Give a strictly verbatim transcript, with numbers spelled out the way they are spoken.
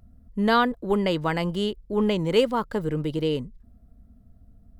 நான் உன்னை வணங்கி உன்னை நிறைவாக்க விரும்புகிறேன்.